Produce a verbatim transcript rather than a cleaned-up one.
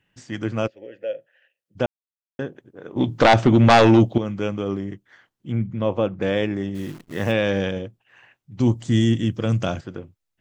conhecidas nas ruas da, da- o tráfego maluco andando ali em Nova Delhi, é, do que ir para a Antártida.